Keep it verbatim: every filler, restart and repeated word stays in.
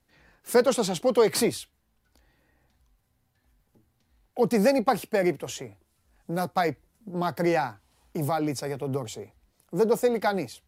Φέτος θα σας πω το εξής. Ότι δεν υπάρχει περίπτωση να πάει μακριά η βαλίτσα για τον Ντόρσεϊ. Δεν το θέλει κανείς.